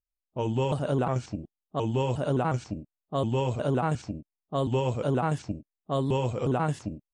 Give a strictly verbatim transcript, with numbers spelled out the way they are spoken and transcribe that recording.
الله العفو، الله العفو، الله العفو، الله العفو، الله العفو.